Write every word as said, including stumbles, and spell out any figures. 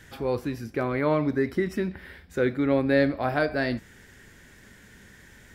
whilst this is going on with their kitchen. So good on them. I hope they